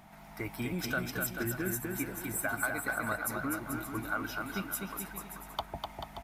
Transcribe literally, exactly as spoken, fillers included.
Der Gegenstand des Bildes geht auf die Sage der Amazonen und Trojanischer Krieg zurück.